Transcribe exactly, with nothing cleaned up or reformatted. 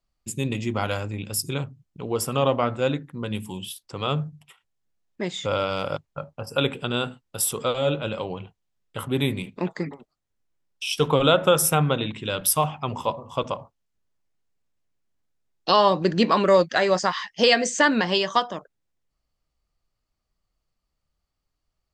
اثنين نجيب على هذه الأسئلة وسنرى بعد ذلك من يفوز. تمام. ماشي. فأسألك أنا السؤال الأول، أخبريني، اوكي. الشوكولاتة سامة للكلاب صح أم خ- خطأ؟ اه بتجيب امراض، ايوه صح، هي مش سامة، هي خطر.